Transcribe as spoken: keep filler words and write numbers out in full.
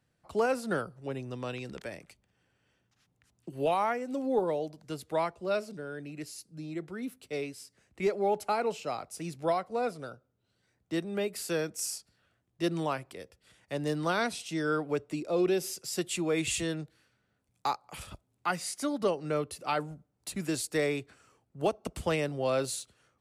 Lesnar winning the Money in the Bank. Why in the world does Brock Lesnar need a, need a briefcase to get world title shots? He's Brock Lesnar. Didn't make sense. Didn't like it. And then last year with the Otis situation, I, I still don't know to, I, to this day what the plan was.